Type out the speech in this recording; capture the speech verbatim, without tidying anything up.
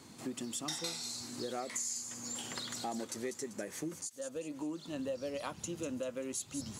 Putin samples. The rats are motivated by food. They are very good and they are very active and they are very speedy.